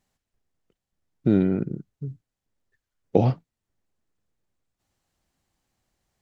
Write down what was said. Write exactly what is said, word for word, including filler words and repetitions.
Ừ. Ủa,